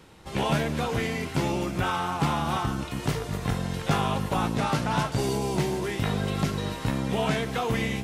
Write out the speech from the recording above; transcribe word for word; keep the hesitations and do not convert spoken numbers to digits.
Moje kawiku na napakatabui. Moje kawiku